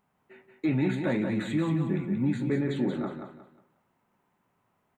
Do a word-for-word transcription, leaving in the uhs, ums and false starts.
En esta edición de Miss Venezuela.